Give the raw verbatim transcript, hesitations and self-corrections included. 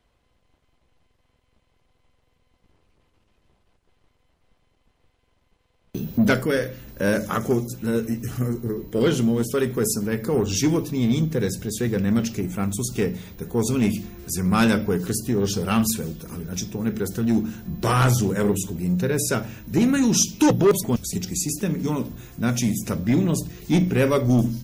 Dakle, ako povežemo ove stvari koje sam rekao, životni je interes pre svega Nemačke i Francuske, takozvanih zemalja koje je krstio još Rumsfeld, ali znači to one predstavljaju bazu evropskog interesa, da imaju što bolji sistem i ono, znači stabilnost i prevagu